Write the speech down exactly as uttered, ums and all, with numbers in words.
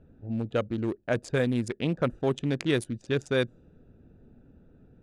Mujabilu attorneys Incorporated. Unfortunately, as we just said,